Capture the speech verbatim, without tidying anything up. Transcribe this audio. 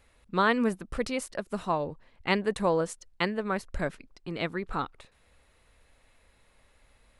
Mine was the prettiest of the whole, and the tallest, and the most perfect in every part.